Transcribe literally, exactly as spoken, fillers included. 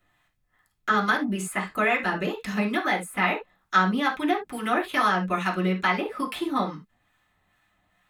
আমাক বিশ্বাস কৰাৰ বাবে ধন্যবাদ ছাৰ। আমি আপোনাক পুনৰ সেৱা আগবঢ়াবলৈ পালে সুখী হ'ম।